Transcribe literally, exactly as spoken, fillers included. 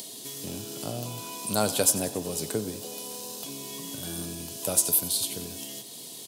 You know, uh, not as just and equitable as it could be. And that's the Finch distributed.